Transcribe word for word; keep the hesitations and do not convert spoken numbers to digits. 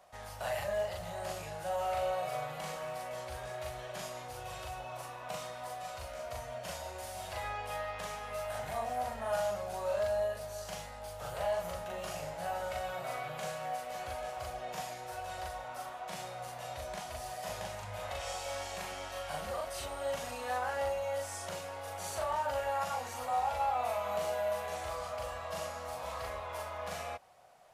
by hurting who you love. And no amount of words will ever be enough. I looked you in the eyes, saw that I was lost.